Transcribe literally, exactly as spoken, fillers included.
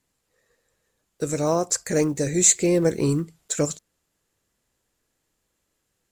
De wrâld kringt de húskeamer yn troch de deur.